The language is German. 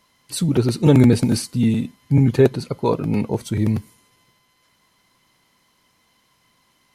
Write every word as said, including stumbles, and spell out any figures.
zu, dass es unangemessen ist, die Immunität des Abgeordneten aufzuheben.